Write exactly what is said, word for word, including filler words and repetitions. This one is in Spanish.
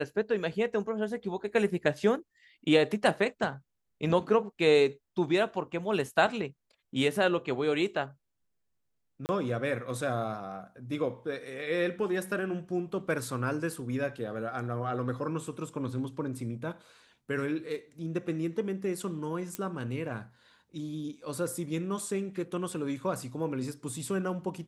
respeto. Imagínate, un profesor se equivoca de calificación y a ti te afecta. Y no creo que tuviera por qué molestarle. Y eso es a lo que voy ahorita. No, y a ver, o sea, digo, eh, él podía estar en un punto personal de su vida que, a ver, a lo, a lo mejor nosotros conocemos por encimita, pero él, eh, independientemente de eso, no es la manera. Y, o sea, si bien no sé en qué tono se lo dijo, así como me lo dices, pues sí suena un poquito